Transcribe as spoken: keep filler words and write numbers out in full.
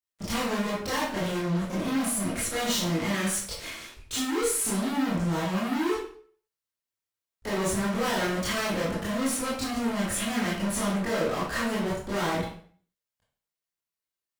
The tiger looked up at him with an innocent expression and asked, "Do you see any blood on me?" There was no blood on the tiger, but the horse looked into the next hammock and saw the goat all covered with blood.